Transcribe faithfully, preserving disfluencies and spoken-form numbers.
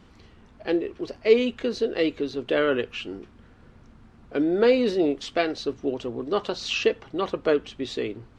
And it was acres and acres of dereliction, amazing expanse of water, with not a ship, not a boat to be seen.